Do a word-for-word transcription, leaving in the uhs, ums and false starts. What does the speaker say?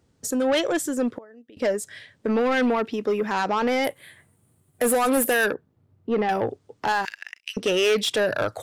And the wait list is important because the more and more people you have on it, as long as they're, you know, uh, engaged or, or